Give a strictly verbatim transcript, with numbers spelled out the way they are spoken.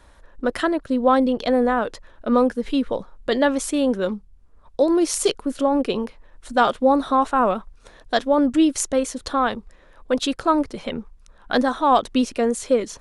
mechanically winding in and out among the people, but never seeing them, almost sick with longing for that one half hour, that one brief space of time, when she clung to him, and her heart beat against his,